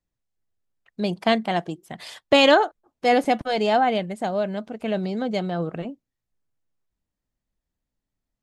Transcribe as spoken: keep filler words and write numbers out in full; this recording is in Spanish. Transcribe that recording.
Me encanta la pizza. Pero, pero se podría variar de sabor, ¿no? Porque lo mismo ya me aburre.